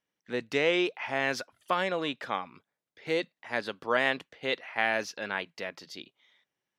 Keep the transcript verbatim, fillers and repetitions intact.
The day has finally come. Pitt has a brand. Pitt has an identity.